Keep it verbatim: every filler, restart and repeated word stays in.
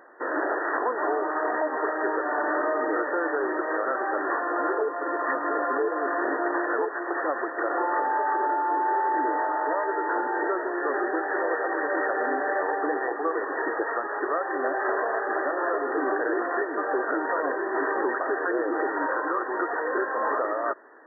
그건 뭐 처음 보시겠다. 여자여자의 변화를 갖는 이유가 없었겠죠. 잘못 패스팅하고 있다는 건 그래서 정치적인 것을 생각을 하는 것은 당연히 원래 거부감을 줄 수 있겠지만 기반이나 가장자적인 문제를 일종의 또 상상을 또 그렇게 살기 때문에 그런 모두 자체를 전부 다